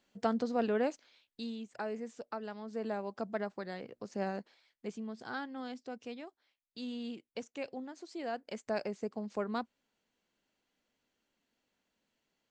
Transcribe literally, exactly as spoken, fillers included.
tantos valores y a veces hablamos de la boca para afuera, eh, o sea, decimos, ah, no, esto, aquello, y es que una sociedad está, eh, se conforma